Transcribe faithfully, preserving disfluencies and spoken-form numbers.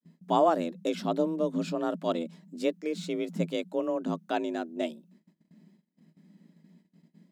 পাওয়ারের এই সদম্ভ ঘোষণার পরে জেটলির শিবির থেকে কোনো ঢক্কানিনাদ নেই।